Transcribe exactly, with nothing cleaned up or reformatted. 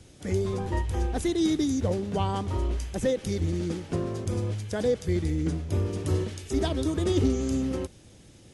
I see the dee don't want. I said kidding. Chade piddy. See that do the